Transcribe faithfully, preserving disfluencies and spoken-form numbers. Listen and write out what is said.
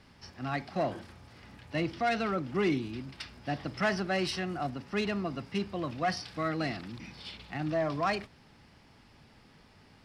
and I quote, "They further agreed that the preservation of the freedom of the people of West Berlin and their right